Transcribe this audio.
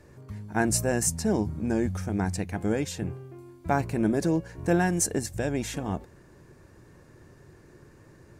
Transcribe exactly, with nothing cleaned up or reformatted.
and there's still no chromatic aberration. Back in the middle, the lens is very sharp,